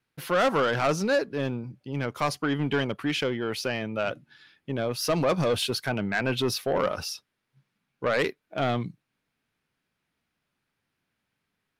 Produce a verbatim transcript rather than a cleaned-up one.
forever, hasn't it? And, you know, Cosper, even during the pre-show, you were saying that, you know, some web hosts just kind of manage this for us, right? Um,